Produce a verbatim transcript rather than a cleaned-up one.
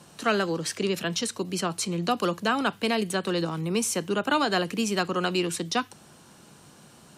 Al lavoro, scrive Francesco Bisozzi, nel dopo lockdown ha penalizzato le donne, messe a dura prova dalla crisi da coronavirus già